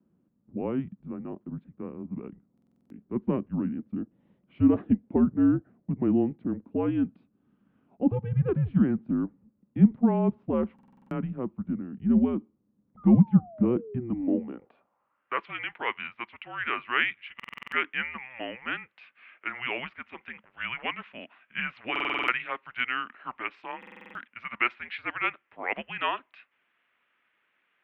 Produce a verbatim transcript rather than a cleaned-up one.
Why did I not ever take that out of the bag? Okay, that's not the right answer. Should I partner with my long-term client? Although maybe that is your answer. Improv slash how do you have for dinner? You know what? Go with your gut in the moment. That's what an improv is. That's what Tori does, right? She goes with her gut in the moment, and we always get something really wonderful. Is What Do You Have for Dinner her best song? Is it the best thing she's ever done? Probably not.